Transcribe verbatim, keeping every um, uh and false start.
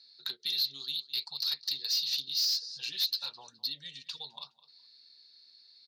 que Pillsbury ait contracté la syphilis juste avant le début du tournoi.